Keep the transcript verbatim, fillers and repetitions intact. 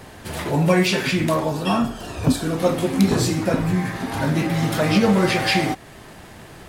On va les chercher malheureusement, parce que notre entreprise s'est étendue dans des pays étrangers, on va les chercher.